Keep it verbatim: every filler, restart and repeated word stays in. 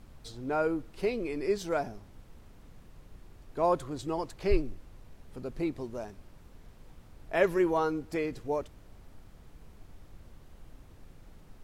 There was no king in Israel. God was not king for the people then. Everyone did what